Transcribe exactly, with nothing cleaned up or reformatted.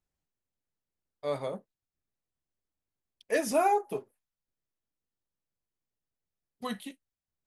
Aham. Exato. Porque